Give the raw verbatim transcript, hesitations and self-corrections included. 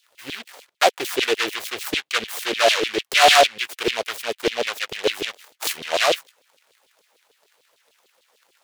Pas que sur les réseaux sociaux comme cela est le cas d'expérimentation actuellement dans certaines régions chinoises.